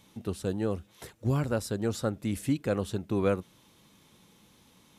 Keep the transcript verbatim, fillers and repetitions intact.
Señor. Guarda, Señor, santifícanos en tu verdad.